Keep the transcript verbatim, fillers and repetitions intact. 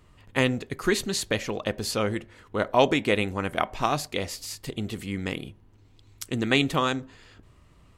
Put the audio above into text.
and a Christmas special episode where I'll be getting one of our past guests to interview me. In the meantime,